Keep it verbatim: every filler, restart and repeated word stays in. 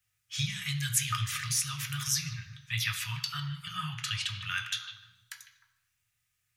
Hier ändert sie ihren Flusslauf nach Süden, welcher fortan ihre Hauptrichtung bleibt.